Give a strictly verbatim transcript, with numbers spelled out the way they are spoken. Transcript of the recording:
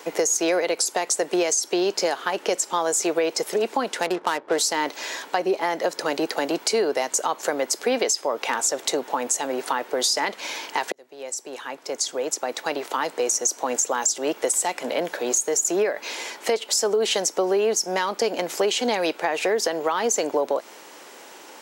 This year, it expects the B S B to hike its policy rate to three point two five percent by the end of twenty twenty-two. That's up from its previous forecast of two point seven five percent. After the B S B hiked its rates by twenty-five basis points last week, the second increase this year. Fitch Solutions believes mounting inflationary pressures and rising global